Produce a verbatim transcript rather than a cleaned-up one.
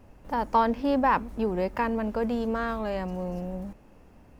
แต่ตอนที่แบบอยู่ด้วยกันมันก็ดีมากเลยอะมึง